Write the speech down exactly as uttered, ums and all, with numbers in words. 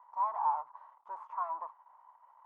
instead of just trying to